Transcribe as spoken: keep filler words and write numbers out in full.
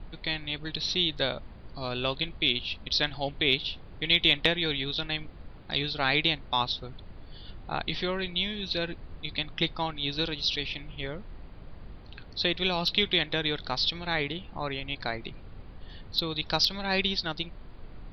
you can able to see the uh, login page. It's an home page. You need to enter your username, uh, user I D and password. Uh, if you're a new user, you can click on user registration here. So it will ask you to enter your customer I D or unique I D. So the customer I D is nothing